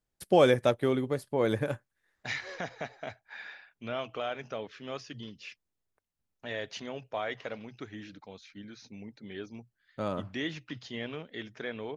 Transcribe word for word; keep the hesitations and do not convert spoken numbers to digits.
Spoiler, tá? Porque eu ligo pra spoiler. Não, claro, então, o filme é o seguinte. É, tinha um pai que era muito rígido com os filhos, muito mesmo, e Ah, desde pequeno ele treinou